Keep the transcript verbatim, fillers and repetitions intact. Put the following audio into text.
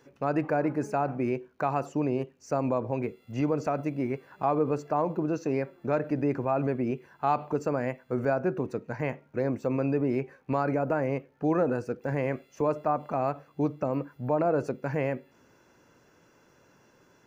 अधिकारी के साथ भी कहा सुनी संभव होंगे। जीवन साथी की अव्यवस्थाओं की वजह से घर की देखभाल में भी आपका समय व्यतीत हो सकता है। प्रेम संबंध भी मर्यादाएं पूर्ण रह सकते हैं। स्वास्थ्य आपका उत्तम बना रह सकता है।